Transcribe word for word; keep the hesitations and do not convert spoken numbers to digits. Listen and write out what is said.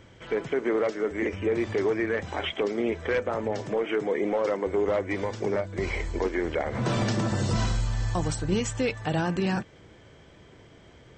Sve Srbije uradila dvije hiljadite godine, a što mi trebamo, možemo i moramo da uradimo u narednih godinu dana. Ovo su vijesti radija